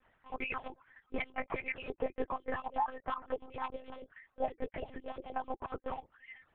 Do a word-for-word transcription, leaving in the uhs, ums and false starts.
முடியும். என் நச்சரிகளை கேட்டுக் கொண்டு அவர்கள் தாங்களும் யாரையும் வருத்தத்தை நமக்காகவும்